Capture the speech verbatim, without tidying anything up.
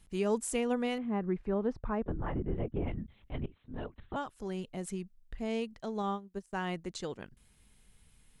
The old sailorman had refilled his pipe and lighted it again, and he smoked thoughtfully as he pegged along beside the children.